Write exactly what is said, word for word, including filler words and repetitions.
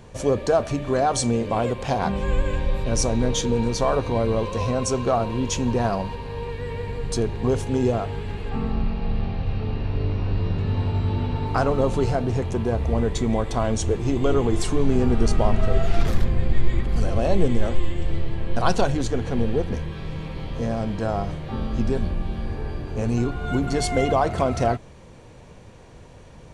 Flipped up, he grabs me by the pack. As I mentioned in this article I wrote, the hands of God reaching down to lift me up. I don't know if we had to hit the deck one or two more times, but he literally threw me into this bomb crate. And I land in there, and I thought he was going to come in with me. And uh, he didn't. And he, we just made eye contact.